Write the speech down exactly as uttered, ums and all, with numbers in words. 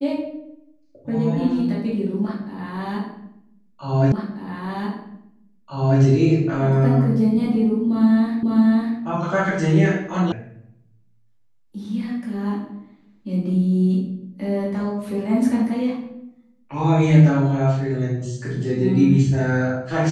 Eh, proyek ini Oh, tapi di rumah, Kak. oh, Rumah, Kak. oh, jadi Aku kan eh, kerjanya di rumah. Mah. oh kakak kerjanya online. Iya, Kak. Jadi eh, tahu freelance kan, Kak ya? Oh iya tahu kak freelance kerja jadi Hmm, bisa flex